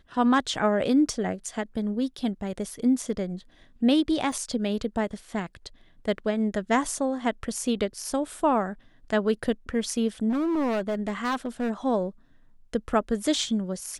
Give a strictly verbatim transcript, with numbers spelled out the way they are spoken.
How much our intellects had been weakened by this incident may be estimated by the fact that when the vessel had proceeded so far that we could perceive no more than the half of her hull, the proposition was